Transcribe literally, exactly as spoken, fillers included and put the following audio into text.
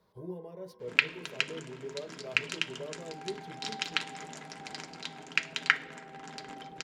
હું અમારા સ્પર્ધકો સામે મૂલ્યવાન ગ્રાહકો ગુમાવવા અંગે ચિંતિત છું.